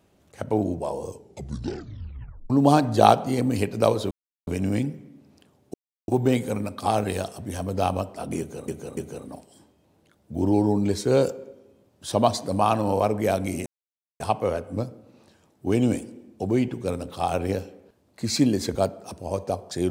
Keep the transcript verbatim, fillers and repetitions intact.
කැප වූ බව අපි දන්නවා. මුළු මහත් ජාතියේම හෙට දවස වෙනුවෙන් ඔබ මේ කරන කාර්යය අපි හැමදාමත් අගය කරනවා. ගුරුවරුන් ලෙස සමස්ත මානව වර්ගයාගේ යහපැවැත්ම වෙනුවෙන් ඔබ ඊට කරන කාර්ය කිසි ලෙසකත් අපහොතක්